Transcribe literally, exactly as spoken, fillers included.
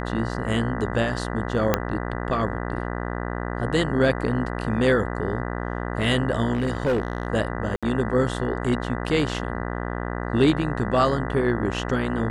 riches and the vast majority to poverty. I then reckoned chimerical and only hoped that by universal education, leading to voluntary restraint of